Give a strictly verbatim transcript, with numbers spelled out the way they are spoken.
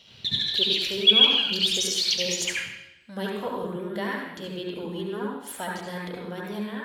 Tulitino, Beatrice Chebet, Michael Olunga, David Owino, Ferdinand Omanyala,